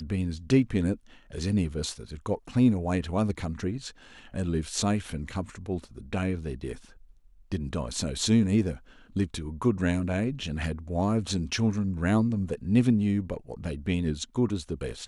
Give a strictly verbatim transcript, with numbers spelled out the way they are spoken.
been as deep in it as any of us that had got clean away to other countries and lived safe and comfortable to the day of their death. Didn't die so soon either, lived to a good round age and had wives and children round them that never knew but what they'd been as good as the best.